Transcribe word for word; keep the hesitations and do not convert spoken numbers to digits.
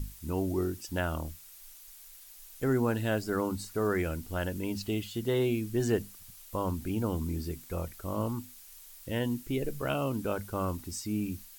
No words now. Everyone has their own story on Planet Mainstage today. Visit bombino music dot com and pieta brown dot com to see